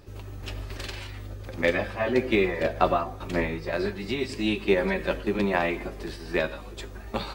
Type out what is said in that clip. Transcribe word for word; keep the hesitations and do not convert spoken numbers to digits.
मेरा ख्याल है कि अब आप हमें इजाजत दीजिए, इसलिए कि हमें तकरीबन यहाँ एक हफ्ते से ज्यादा हो चुका है।